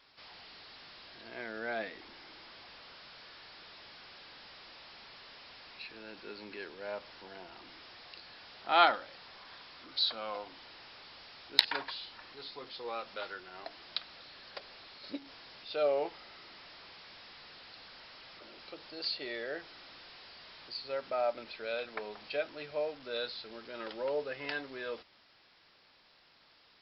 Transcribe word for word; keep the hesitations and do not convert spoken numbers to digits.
Alright. Make sure that doesn't get wrapped around. Alright. So this looks this looks a lot better now. So put this here. This is our bobbin thread. We'll gently hold this and we're going to roll the hand wheel